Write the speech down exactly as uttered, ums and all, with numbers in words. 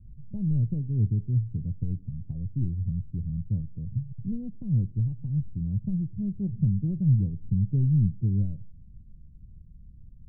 但没有这首歌，我觉得就是写得非常好，我自己也是很喜欢这首歌。因为范玮琪她当时呢，算是可以做很多这种友情闺蜜歌哎。